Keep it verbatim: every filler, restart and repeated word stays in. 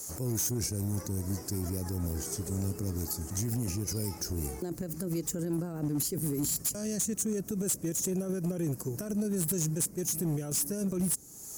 Po usłyszeniu tej, tej wiadomości to naprawdę coś dziwnie się człowiek czuje. Na pewno wieczorem bałabym się wyjść. A ja się czuję tu bezpiecznie, nawet na rynku. Tarnów jest dość bezpiecznym miastem. Policja